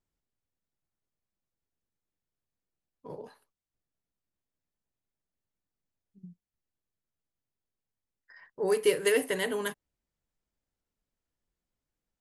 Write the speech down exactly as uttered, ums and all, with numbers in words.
Oh, uy, te- debes tener una...